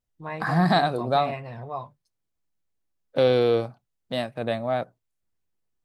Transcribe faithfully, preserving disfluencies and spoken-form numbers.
ไม่อ่าก็คือของแพถูกต้องงอ่ะเขาบอกเออเนี่ยแสดงว่า